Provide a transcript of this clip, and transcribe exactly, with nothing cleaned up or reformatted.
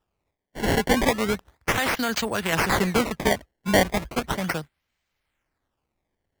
Den her lille tres nul tooghalvfjerds, så send det forkert. Hvad er det?